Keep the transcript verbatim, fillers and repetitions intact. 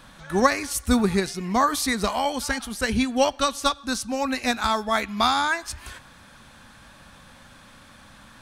Grace through his mercy. As the old saints would say, he woke us up this morning in our right minds.